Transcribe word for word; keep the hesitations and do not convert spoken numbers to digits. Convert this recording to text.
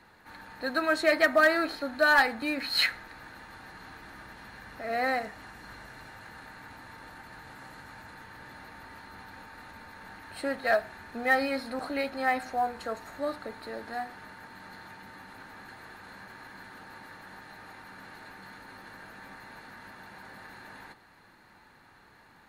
Ты думаешь, я тебя боюсь? Сюда, иди. Э. Что у тебя? У меня есть двухлетний айфон. Что, фоткать тебя, да?